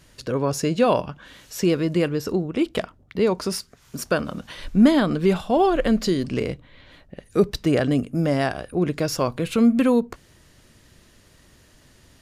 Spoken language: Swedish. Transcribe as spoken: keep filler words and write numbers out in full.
Och vad ser jag? Ser vi delvis olika? Det är också spännande. Men vi har en tydlig uppdelning med olika saker som beror på